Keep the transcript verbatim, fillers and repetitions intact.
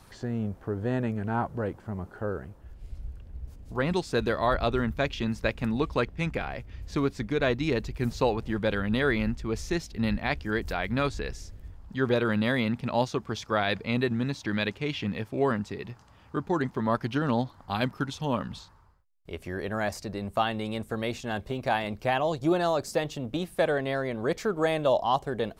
vaccine preventing an outbreak from occurring. Randall said there are other infections that can look like pink eye, so it's a good idea to consult with your veterinarian to assist in an accurate diagnosis. Your veterinarian can also prescribe and administer medication if warranted. Reporting for Market Journal, I'm Curtis Harms. If you're interested in finding information on pink eye in cattle, U N L Extension beef veterinarian Richard Randall authored an